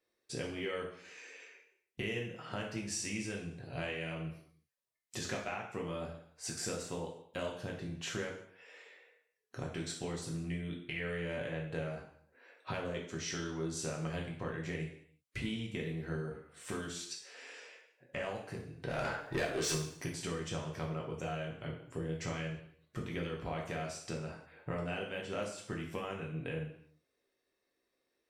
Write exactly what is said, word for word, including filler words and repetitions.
And we are in hunting season. I um, just got back from a successful elk hunting trip. Got to explore some new area, and uh, highlight for sure was uh, my hunting partner Jenny P getting her first elk, and uh, yeah, there's some good storytelling coming up with that. I, I, we're going to try and put together a podcast uh, around that adventure. That's pretty fun, and, and